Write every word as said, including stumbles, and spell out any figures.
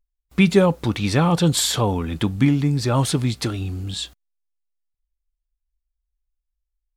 Peter put his heart and soul into building the house of his dreams.